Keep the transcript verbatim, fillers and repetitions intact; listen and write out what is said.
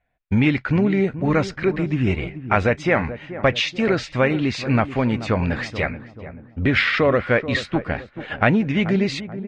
мелькнули у раскрытой двери, а затем почти растворились на фоне темных стен. Без шороха и стука они двигались